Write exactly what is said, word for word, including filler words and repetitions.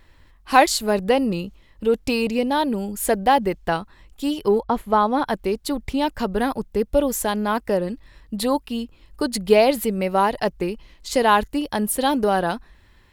ਹਰਸ਼ ਵਰਧਨ ਨੇ ਰੋਟੇਰੀਅਨਾਂ ਨੂੰ ਸੱਦਾ ਦਿੱਤਾ ਕਿ ਉਹ ਅਫਵਾਹਾਂ ਅਤੇ ਝੂਠੀਆਂ ਖ਼ਬਰਾਂ ਉੱਤੇ ਭਰੋਸਾ ਨਾ ਕਰਨ ਜੋ ਕਿ ਕੁਝ ਗ਼ੈਰ ਜ਼ਿੰਮੇਵਾਰ ਅਤੇ ਸ਼ਰਾਰਤੀ ਅਨਸਰਾਂ ਦੁਆਰਾ